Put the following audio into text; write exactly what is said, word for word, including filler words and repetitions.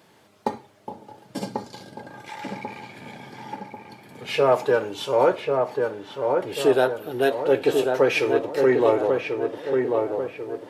Shaft down inside, shaft down inside. You see that, and that, that gets the pressure with the preloader. Pressure with the preloader.